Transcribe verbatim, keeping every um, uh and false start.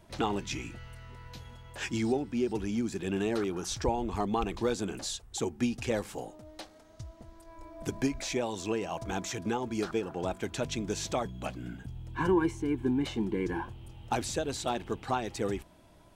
technology. You won't be able to use it in an area with strong harmonic resonance, so be careful. The Big Shell's layout map should now be available after touching the Start button. How do I save the mission data? I've set aside a proprietary